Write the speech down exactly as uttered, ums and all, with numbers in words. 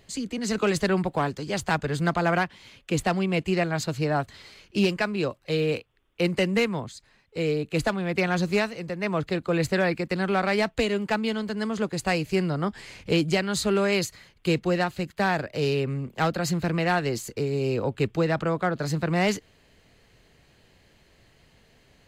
Sí, tienes el colesterol un poco alto, ya está, pero es una palabra que está muy metida en la sociedad. Y en cambio, eh, entendemos eh, que está muy metida en la sociedad, entendemos que el colesterol hay que tenerlo a raya, pero en cambio no entendemos lo que está diciendo, ¿no? Eh, ya no solo es que pueda afectar eh, a otras enfermedades eh, o que pueda provocar otras enfermedades,